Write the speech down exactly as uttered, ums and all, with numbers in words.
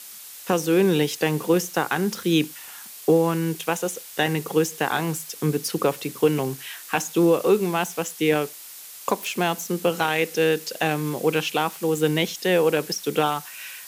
persönlich dein größter Antrieb und was ist deine größte Angst in Bezug auf die Gründung? Hast du irgendwas, was dir Kopfschmerzen bereitet ähm, oder schlaflose Nächte oder bist du da